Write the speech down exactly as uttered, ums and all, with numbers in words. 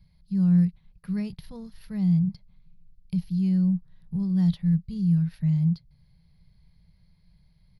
your grateful friend, if you will let her be your friend.